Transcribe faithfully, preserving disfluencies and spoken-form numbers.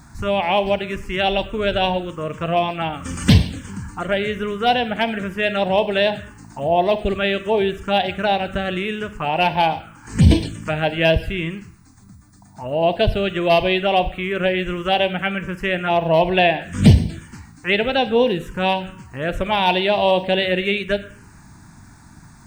soo caawa dhageystayaal kuweeda ah ugu door karoona ra'iisul wasaare maxamed xuseen rooble oo la kulmay qoyska ikraana tahliil faaraxa fahad yaasiin oo ka soo jawaabay dalabkii ra'iisul wasaare maxamed xuseen rooble ciidamada booliska ee Soomaaliya oo kala eriyay dad